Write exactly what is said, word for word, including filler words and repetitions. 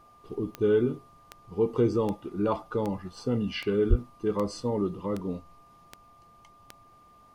L'autel représente l'archange Saint Michel terrassant le dragon.